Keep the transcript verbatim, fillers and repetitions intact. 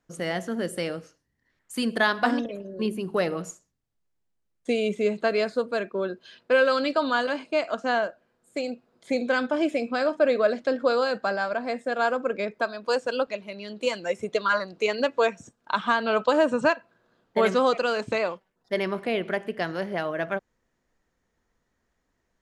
conceda esos deseos, sin trampas ni, ni Ay, sin juegos. sí, sí, estaría súper cool. Pero lo único malo es que, o sea, sin, sin trampas y sin juegos, pero igual está el juego de palabras ese raro porque también puede ser lo que el genio entienda. Y si te malentiende, pues, ajá, no lo puedes deshacer. O eso Tenemos, es otro deseo. tenemos que ir practicando desde ahora para